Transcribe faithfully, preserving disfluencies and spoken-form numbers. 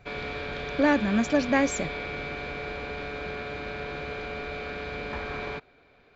Ладно, наслаждайся.